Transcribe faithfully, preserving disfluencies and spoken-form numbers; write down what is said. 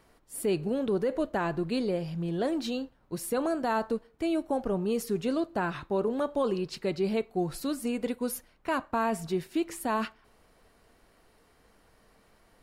Segundo o deputado Guilherme Landim, o seu mandato tem o compromisso de lutar por uma política de recursos hídricos capaz de fixar